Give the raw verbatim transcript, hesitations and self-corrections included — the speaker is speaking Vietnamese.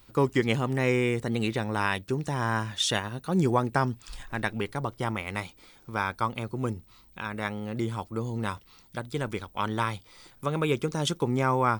Câu chuyện ngày hôm nay Thanh Nhân nghĩ rằng là chúng ta sẽ có nhiều quan tâm, đặc biệt các bậc cha mẹ này và con em của mình à, đang đi học đúng không nào? Đó chính là việc học online. Và ngay bây giờ chúng ta sẽ cùng nhau à,